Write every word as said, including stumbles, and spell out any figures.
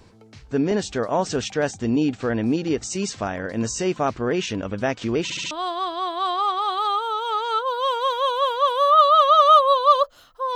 The minister also stressed the need for an immediate ceasefire and the safe operation of evacuation.